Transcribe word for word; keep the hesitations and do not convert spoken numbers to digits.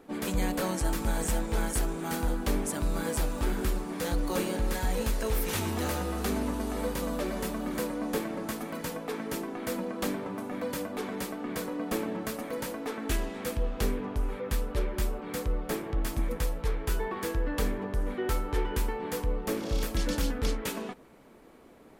Kinyago zama zama zama zama zama nakoyo na itofida.